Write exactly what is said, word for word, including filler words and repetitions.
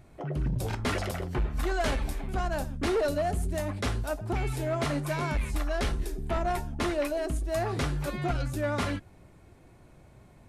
You look photorealistic, a poster only dots. You look photorealistic, a poster only